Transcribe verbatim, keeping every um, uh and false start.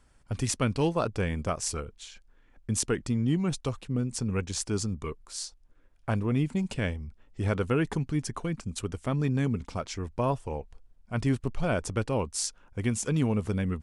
and he spent all that day in that search, inspecting numerous documents and registers and books, and when evening came, he had a very complete acquaintance with the family nomenclature of Barthorpe, and he was prepared to bet odds against anyone of the name of